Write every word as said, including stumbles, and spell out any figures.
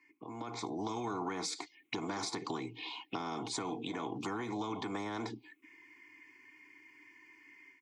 a much lower risk domestically. Um, so, you know, very low demand.